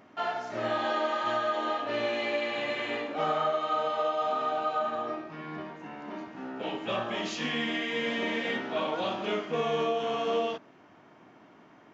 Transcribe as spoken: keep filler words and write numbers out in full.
Fluffy sheep are wonderful.